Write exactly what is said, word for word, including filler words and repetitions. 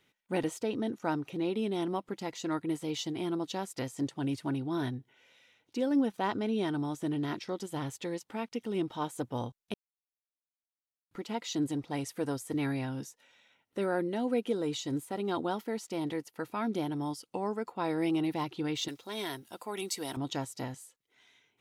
read a statement from Canadian animal protection organization Animal Justice in twenty twenty-one. Dealing with that many animals in a natural disaster is practically impossible. Protections in place for those scenarios. There are no regulations setting out welfare standards for farmed animals or requiring an evacuation plan, according to Animal Justice.